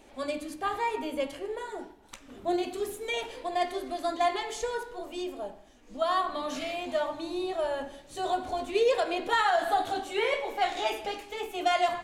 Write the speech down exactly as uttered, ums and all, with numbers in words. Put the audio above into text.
On est tous pareils, des êtres humains. On est tous nés, on a tous besoin de la même chose pour vivre. Boire, manger, dormir, euh, se reproduire, mais pas euh, s'entretuer pour faire respecter ses valeurs